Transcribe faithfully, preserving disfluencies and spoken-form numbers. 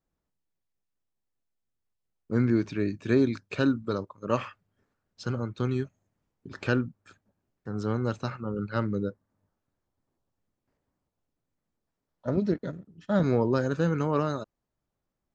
ويمبي وتري تري الكلب لو كان راح سان أنطونيو، الكلب، كان زماننا ارتحنا من الهم ده. أنا مدرك، أنا فاهم والله، أنا فاهم إن هو راهن.